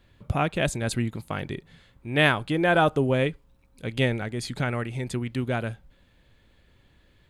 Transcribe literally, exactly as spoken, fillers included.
podcast, and that's where you can find it. Now, getting that out the way, again, I guess you kind of already hinted we do got to